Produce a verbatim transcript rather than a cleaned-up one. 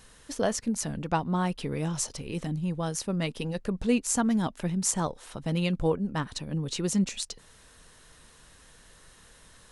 He was less concerned about my curiosity than he was for making a complete summing up for himself of any important matter in which he was interested.